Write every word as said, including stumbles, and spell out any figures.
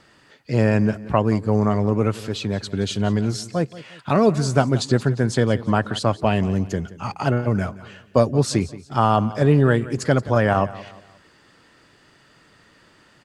and probably going on a little bit of fishing expedition. I mean, it's like, I don't know if this is that much different than, say, like Microsoft buying LinkedIn. I, I don't know, but we'll see. Um, at any rate, it's going to play out.